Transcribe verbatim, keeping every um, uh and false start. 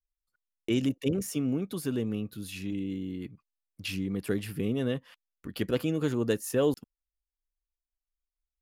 Ele tem sim muitos elementos de de Metroidvania, né, porque pra quem nunca jogou Dead Cells